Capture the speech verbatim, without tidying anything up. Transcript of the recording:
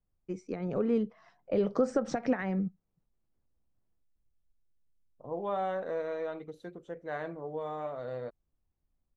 يعني قولي ال- القصة بشكل عام. هو آه، يعني قصته بشكل عام، هو